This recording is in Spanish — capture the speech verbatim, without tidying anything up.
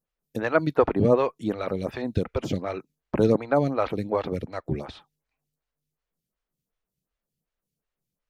En el ámbito privado y en la relación interpersonal predominaban las lenguas vernáculas.